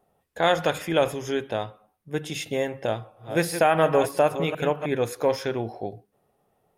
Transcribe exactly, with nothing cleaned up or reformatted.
Każda chwila zużyta, wyciśnięta, wyssana do ostatniej kropli rozkoszy ruchu.